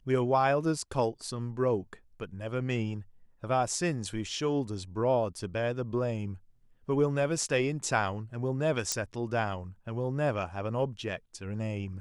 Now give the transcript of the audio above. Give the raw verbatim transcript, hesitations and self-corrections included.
We are wild as colts unbroke, but never mean. Of our sins we've shoulders broad to bear the blame. But we'll never stay in town, and we'll never settle down, and we'll never have an object or an aim.